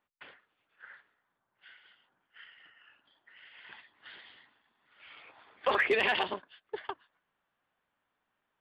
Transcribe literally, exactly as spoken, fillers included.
Fucking hell.